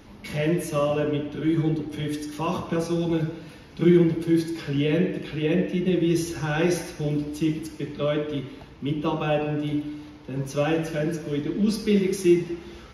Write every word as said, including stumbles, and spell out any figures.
Kennzahlen mit dreihundertfünfzig Fachpersonen, dreihundertfünfzig Klienten, Klientinnen, wie es heisst, hundertsiebzig betreute Mitarbeitende, dann zweiundzwanzig, die in der Ausbildung sind